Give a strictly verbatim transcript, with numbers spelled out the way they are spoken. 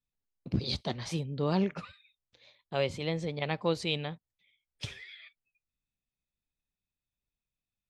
Pues ya están haciendo algo. A ver si le enseñan a cocinar.